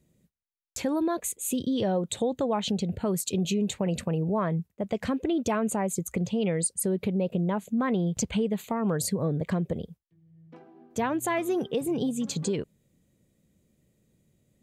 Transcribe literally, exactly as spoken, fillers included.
Tillamook's C E O told The Washington Post in June twenty twenty-one that the company downsized its containers so it could make enough money to pay the farmers who own the company. Downsizing isn't easy to do.